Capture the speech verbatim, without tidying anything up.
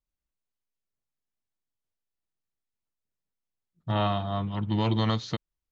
آه برضو برضو نفس